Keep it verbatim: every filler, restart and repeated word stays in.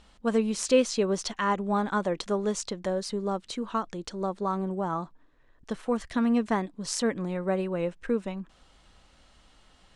whether Eustacia was to add one other to the list of those who loved too hotly to love long and well, the forthcoming event was certainly a ready way of proving.